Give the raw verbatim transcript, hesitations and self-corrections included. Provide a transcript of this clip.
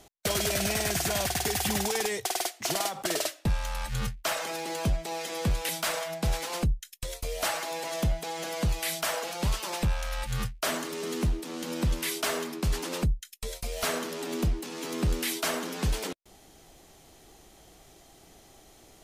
Throw your hands up if you with it. Drop it.